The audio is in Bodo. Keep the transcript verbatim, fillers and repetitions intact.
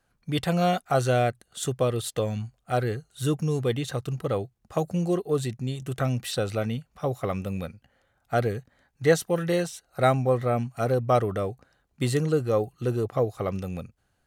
बिथाङा आजाद, सुपार रुस्तम आरो जुगनू बायदि सावथुनफोराव फावखुंगुर अजीतनि दुथां फिसाज्लानि फाव खालामदोंमोन आरो देस परदेस, राम बलराम आरो बारूदआव बिजों लोगोआव लोगो-फाव खालामदोंमोन।